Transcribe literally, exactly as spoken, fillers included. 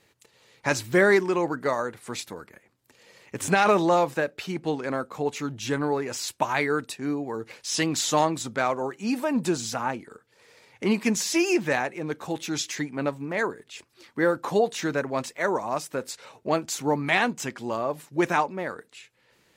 has very little regard for Storge. It's not a love that people in our culture generally aspire to or sing songs about or even desire. And you can see that in the culture's treatment of marriage. We are a culture that wants eros, that wants romantic love without marriage.